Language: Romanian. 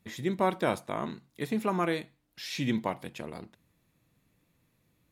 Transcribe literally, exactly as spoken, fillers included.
Și din partea asta este inflamare și din partea cealaltă.